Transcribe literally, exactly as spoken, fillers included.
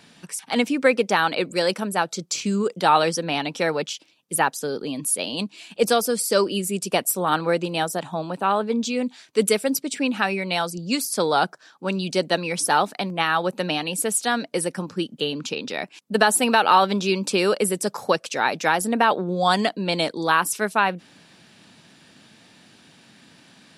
And if you break it down, it really comes out to two dollars a manicure, which is absolutely insane. It's also so easy to get salon-worthy nails at home with Olive and June. The difference between how your nails used to look when you did them yourself and now with the Mani system is a complete game changer. The best thing about Olive and June, too, is it's a quick dry. Dries in about one minute, lasts for five